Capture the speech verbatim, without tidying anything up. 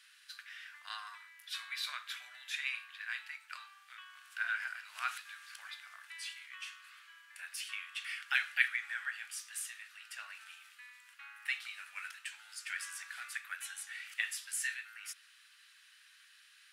Um, so we saw a total change, and I think the, that had a lot to do with horsepower. It's huge. That's huge. I, I remember him specifically telling me, thinking of one of the tools, Choices and Consequences, and specifically